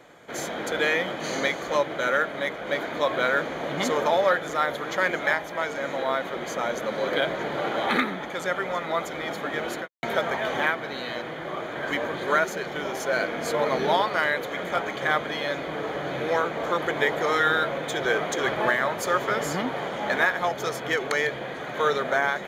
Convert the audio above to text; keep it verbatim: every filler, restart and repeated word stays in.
Today, make club better, make make the club better. Mm-hmm. So with all our designs, we're trying to maximize the M O I for the size of the blade. Okay. Because everyone wants and needs forgiveness. We cut the cavity in, we progress it through the set. So on the long irons, we cut the cavity in more perpendicular to the to the ground surface, mm-hmm. and that helps us get weight further back.